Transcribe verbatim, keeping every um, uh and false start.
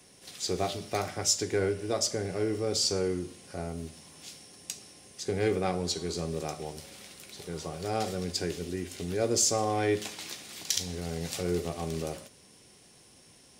So that that has to go. That's going over. So um, it's going over that one, so it goes under that one. So it goes like that. Then we take the leaf from the other side and going over under.